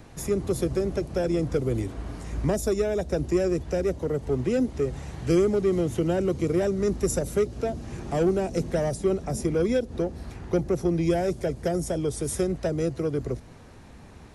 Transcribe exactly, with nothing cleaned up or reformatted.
ciento setenta hectáreas a intervenir. Más allá de las cantidades de hectáreas correspondientes, debemos dimensionar lo que realmente se afecta a una excavación a cielo abierto con profundidades que alcanzan los sesenta metros de profundidad.